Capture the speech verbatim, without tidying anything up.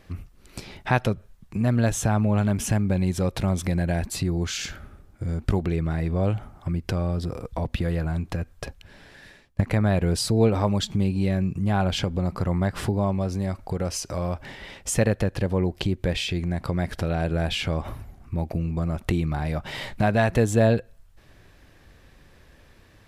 Hát a nem leszámol, hanem szembenéz a transzgenerációs ö, problémáival, amit az apja jelentett. Nekem erről szól, ha most még ilyen nyálasabban akarom megfogalmazni, akkor az a szeretetre való képességnek a megtalálása magunkban a témája. Na de hát ezzel